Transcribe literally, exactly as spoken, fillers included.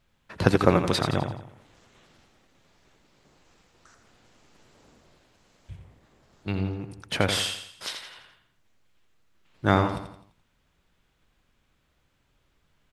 他就根本不想要。嗯，确实。那